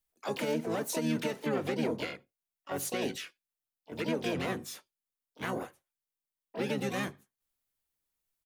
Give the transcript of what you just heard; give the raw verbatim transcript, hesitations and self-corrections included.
Okay, let's say you get through a video game, a stage. The video game ends. Now what? What are you gonna do then?